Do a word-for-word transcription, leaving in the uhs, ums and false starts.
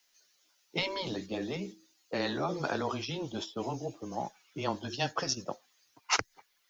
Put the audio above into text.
Émile Gallé est l'homme à l'origine de ce regroupement et en devient président.